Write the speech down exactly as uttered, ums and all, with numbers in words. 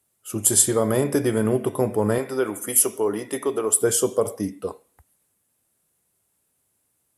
Successivamente è divenuto componente dell'ufficio politico dello stesso partito.